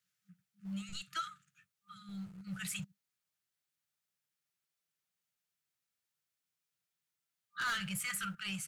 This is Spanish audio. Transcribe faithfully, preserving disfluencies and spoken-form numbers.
¿Niñito o mujercita? Ah, que sea sorpresa.